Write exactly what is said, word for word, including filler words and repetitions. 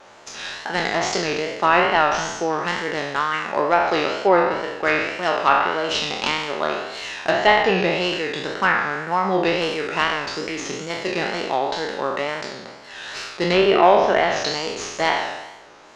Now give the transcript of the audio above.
of an estimated five thousand four hundred nine, or roughly a fourth of the gray whale population annually. Affecting behavior to the point where normal behavior patterns would be significantly altered or abandoned. The Navy also estimates that